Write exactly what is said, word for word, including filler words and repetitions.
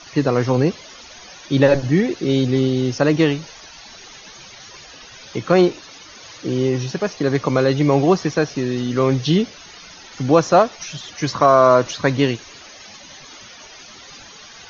dans la journée. Il a bu et il est, ça l'a guéri. Et quand il, et je sais pas ce qu'il avait comme maladie, mais en gros c'est ça, ils l'ont dit, tu bois ça, tu, tu seras, tu seras guéri.